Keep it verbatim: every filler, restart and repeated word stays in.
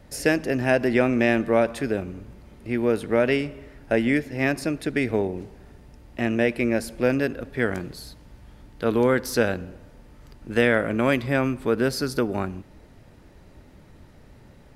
Sent and had the young man brought to them. He was ruddy, a youth handsome to behold, and making a splendid appearance. The Lord said, "There, anoint him, for this is the one."